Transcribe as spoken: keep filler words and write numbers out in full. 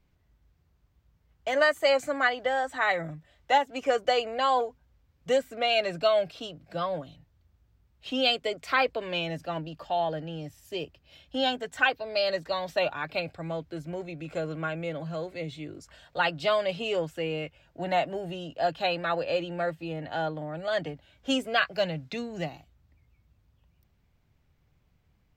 And let's say if somebody does hire him, that's because they know this man is going to keep going. He ain't the type of man that's going to be calling in sick. He ain't the type of man that's going to say, I can't promote this movie because of my mental health issues. Like Jonah Hill said when that movie uh, came out with Eddie Murphy and uh, Lauren London. He's not going to do that.